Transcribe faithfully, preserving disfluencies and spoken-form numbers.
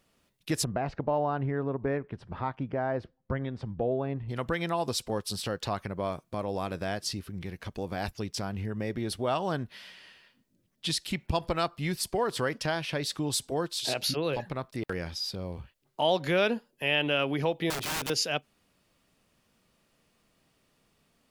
Get some basketball on here a little bit, get some hockey guys, bring in some bowling, you know, bring in all the sports and start talking about, about a lot of that. See if we can get a couple of athletes on here maybe as well. And just keep pumping up youth sports, right, Tash? High school sports. Just Absolutely. Keep pumping up the area. So all good. And uh, we hope you enjoy this episode.